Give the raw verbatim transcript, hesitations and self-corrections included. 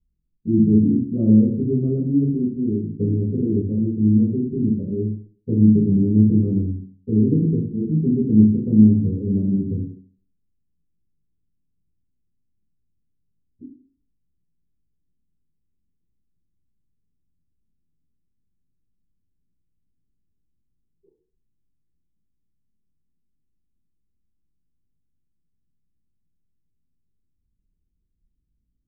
Y pues sí, la verdad es que fue mala mía porque tenía que regresarlos en una fecha y me tardé poquito, como una semana. Pero fíjate que hasta eso siento que no está tan alto en la multa.